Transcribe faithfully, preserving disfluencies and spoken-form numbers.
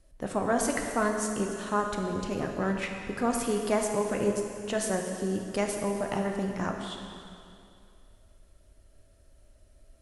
The thoracic front is hard to maintain a grunge because he gets over it just as he gets over everything else.